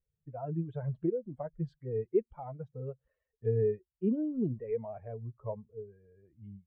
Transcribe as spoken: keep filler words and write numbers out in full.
sit eget liv, så han spillede den faktisk øh, et par andre steder, øh, inden Mine damer og herrer udkom øh, i,